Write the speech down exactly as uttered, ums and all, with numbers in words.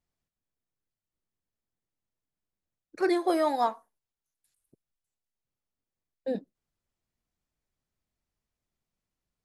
肯定会用啊。嗯。